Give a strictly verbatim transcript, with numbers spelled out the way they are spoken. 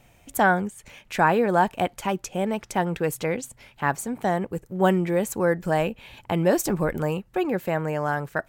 songs. Try your luck at Titanic tongue twisters, have some fun with wondrous wordplay, and most importantly, bring your family along for